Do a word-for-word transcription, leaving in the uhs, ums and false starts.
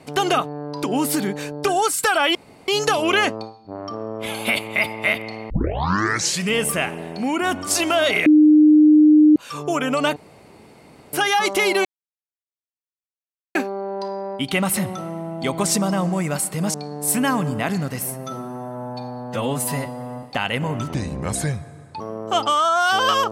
たんだ。どうする？どうしたらいいんだ俺。へへへ。しねえさ、もらっちまえ。俺の中さ焼いている。いけません。よこしまな思いは捨てまし。素直になるのです。どうせ誰も見ていません。ああ。